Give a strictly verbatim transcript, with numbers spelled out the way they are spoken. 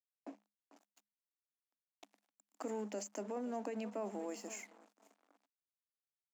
круто с тобой много не повозишь